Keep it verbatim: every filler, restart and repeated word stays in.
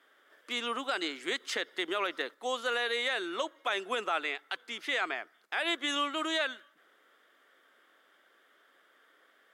Pilurugani, which at the Mulate, Cosaleria, Lope and Gwendalin, a T P M. Any Piluru